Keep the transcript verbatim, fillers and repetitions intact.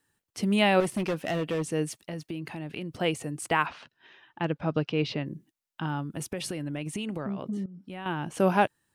To me, I always think of editors as as being kind of in place and staff at a publication, um, especially in the magazine world. Mm-hmm. Yeah. So how